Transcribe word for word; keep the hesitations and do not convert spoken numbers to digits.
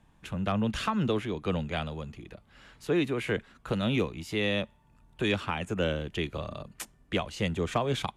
程当中，他们都是有各种各样的问题的，所以就是可能有一些对于孩子的这个表现就稍微少